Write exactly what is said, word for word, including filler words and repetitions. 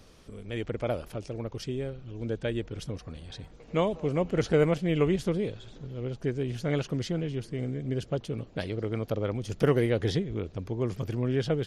Medio preparada, falta alguna cosilla, algún detalle, pero estamos con ella, sí. No, pues no, pero es que además ni lo vi estos días. La verdad es que ellos están en las comisiones, yo estoy en mi despacho, no. Nah, yo creo que no tardará mucho, espero que diga que sí, tampoco los matrimonios ya sabes.